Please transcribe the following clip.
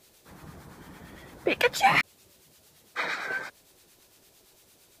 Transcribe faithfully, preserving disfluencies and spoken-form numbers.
Pikachu!